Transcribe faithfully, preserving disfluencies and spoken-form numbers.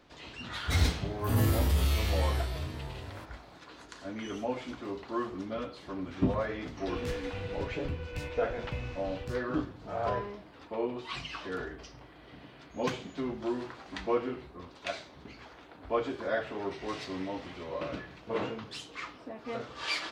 For the month of March. I need a motion to approve the minutes from the July eighth board meeting. Motion. Second. All in favor? Aye. Opposed? Carried. Motion to approve the budget of budget to actual reports for the month of July. Motion. Second.